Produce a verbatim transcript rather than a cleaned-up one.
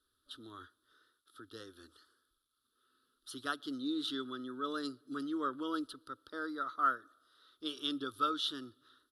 It's more for David. See, God can use you when you're really, when you are willing to prepare your heart in, in devotion